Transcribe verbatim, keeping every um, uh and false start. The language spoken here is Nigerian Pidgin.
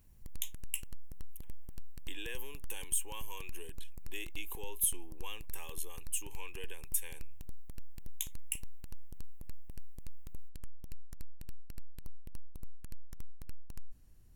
eleven times one hundred dey equal to one thousand two hundred ten.